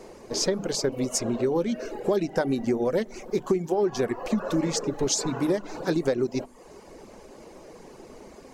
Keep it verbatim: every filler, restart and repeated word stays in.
Sempre servizi migliori, qualità migliore e coinvolgere più turisti possibile a livello di